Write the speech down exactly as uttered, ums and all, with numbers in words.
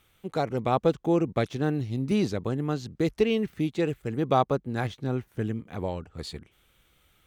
کٲم کرنہٕ باپتھ کوٚر بچنن ہِنٛدی زبانہِ منٛز بہتٔریٖن فیٖچر فِلمہِ باپتھ نیشنل فِلم ایوارڈ حٲصِل۔